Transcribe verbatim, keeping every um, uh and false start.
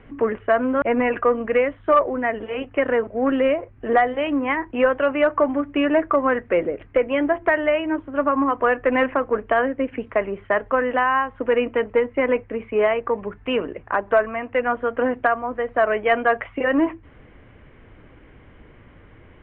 impulsando en el Congreso una ley que regule la leña y otros biocombustibles como el pellet. Teniendo esta ley, nosotros vamos a poder tener facultades de fiscalizar con la Superintendencia de Electricidad y Combustible. Actualmente nosotros estamos desarrollando acciones